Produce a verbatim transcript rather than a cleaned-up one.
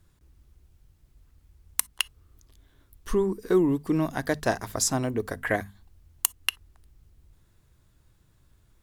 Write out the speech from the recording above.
Puw ewurukú no akata afasan no do kakra.